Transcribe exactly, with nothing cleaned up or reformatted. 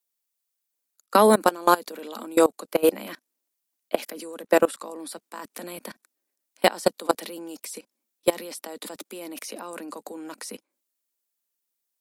Kauempana laiturilla on joukko teinejä, ehkä juuri peruskoulunsa päättäneitä. He asettuvat ringiksi, järjestäytyvät pieniksi aurinkokunnaksi.